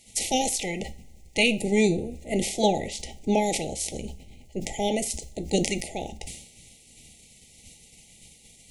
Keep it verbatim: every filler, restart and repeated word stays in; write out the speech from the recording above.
Fostered, they grew and flourished marvelously and promised a goodly crop.